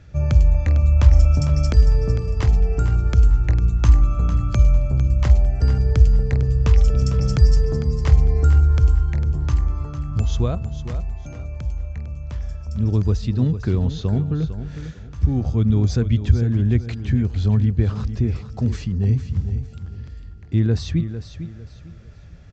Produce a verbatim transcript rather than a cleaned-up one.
Bonsoir. Bonsoir. Nous revoici donc ensemble pour nos habituelles lectures en liberté confinée et la suite